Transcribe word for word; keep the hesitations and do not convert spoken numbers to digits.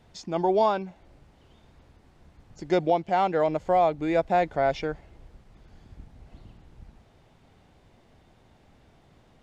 It's number one. It's a good one pounder on the Frog Booyah Pad Crasher.